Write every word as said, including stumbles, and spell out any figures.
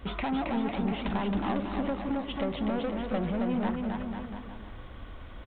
Ich kann ja ohne die Strahlung auszusetzen, stellt Moritz sein Handy nach.